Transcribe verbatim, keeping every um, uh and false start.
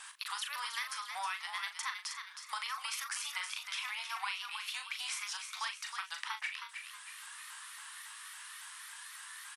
It was really little more than an attempt, for they only succeeded in carrying away a few pieces of plate from the pantry.